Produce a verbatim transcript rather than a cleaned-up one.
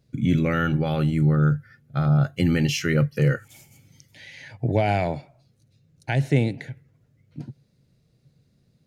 you learned while you were uh, in ministry up there? Wow. I think